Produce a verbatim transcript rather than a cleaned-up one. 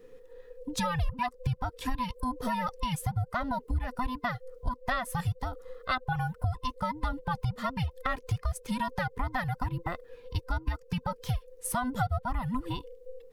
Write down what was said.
ଜଣେ ବ୍ୟକ୍ତି ପକ୍ଷରେ ଉଭୟ ଏସବୁ କାମ ପୂରା କରିବା ଓ ତା ସହିତ ଆପଣଙ୍କୁ ଏକ ଦମ୍ପତି ଭାବେ ଆର୍ଥିକ ସ୍ଥିରତା ପ୍ରଦାନ କରିବା ଏକ ବ୍ୟକ୍ତି ପକ୍ଷେ ସମ୍ଭବପର ନୁହେଁ।